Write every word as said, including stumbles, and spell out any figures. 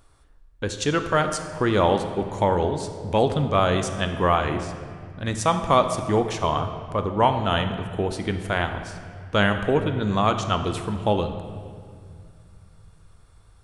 As chitterprats, creoles or corals, Bolton bays and greys, and in some parts of Yorkshire by the wrong name of Corsican fowls. They are imported in large numbers from Holland.